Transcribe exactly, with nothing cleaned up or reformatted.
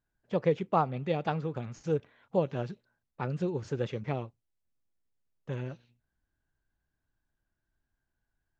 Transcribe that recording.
就可以去罢免掉当初可能是获得百分之五十的选票的